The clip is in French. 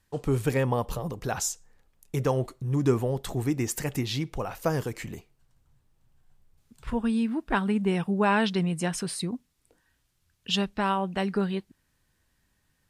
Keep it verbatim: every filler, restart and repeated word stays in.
peut vraiment prendre place. Et donc, nous devons trouver des stratégies pour la faire reculer. Pourriez-vous parler des rouages des médias sociaux? Je parle d'algorithmes.